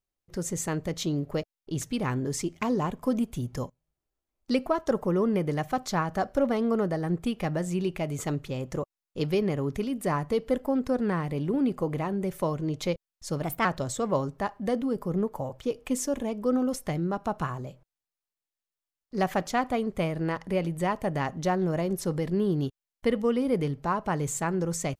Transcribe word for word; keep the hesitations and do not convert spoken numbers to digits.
sessantacinque, ispirandosi all'Arco di Tito. Le quattro colonne della facciata provengono dall'antica Basilica di San Pietro e vennero utilizzate per contornare l'unico grande fornice, sovrastato a sua volta da due cornucopie che sorreggono lo stemma papale. La facciata interna, realizzata da Gian Lorenzo Bernini per volere del Papa Alessandro settimo,